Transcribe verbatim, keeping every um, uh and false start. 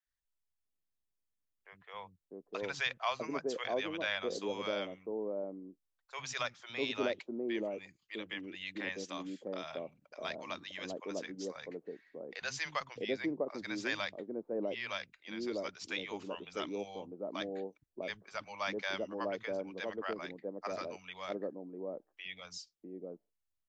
Cool, cool. cool, cool. I was gonna say I was on like Twitter the other day and I saw um, um cause obviously like for me like, like for me, being like, from the, you know being from the U K and stuff, um, like all like the U S politics, like it does seem quite confusing. I was gonna say like I was gonna say like you like you know so it's like the state you're from, is that more like is that more like um Republicans or more Democrat? Like how does that normally work? How does that normally work for you guys? For you guys.